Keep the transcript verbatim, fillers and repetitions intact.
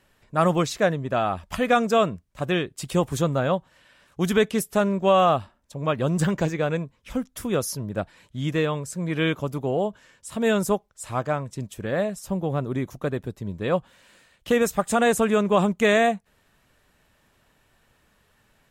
나눠볼 시간입니다. 팔 강전 다들 지켜보셨나요? 우즈베키스탄과 정말 연장까지 가는 혈투였습니다. 이 대 영 승리를 거두고 삼 회 연속 사 강 진출에 성공한 우리 국가대표팀인데요. 케이비에스 박찬하 해설위원과 함께